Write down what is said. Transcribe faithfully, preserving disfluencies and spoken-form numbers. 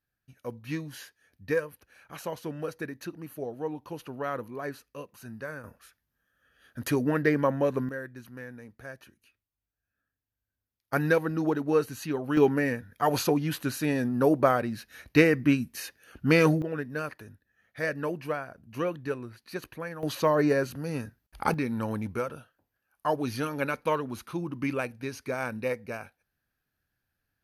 abuse, death. I saw so much that it took me for a roller coaster ride of life's ups and downs. Until one day my mother married this man named Patrick. I never knew what it was to see a real man. I was so used to seeing nobodies, deadbeats, men who wanted nothing, had no drive, drug dealers, just plain old sorry-ass men. I didn't know any better. I was young and I thought it was cool to be like this guy and that guy.